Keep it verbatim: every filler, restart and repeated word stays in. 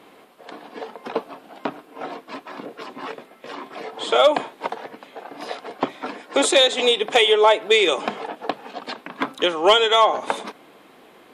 So, who says you need to pay your light bill? Just run it off.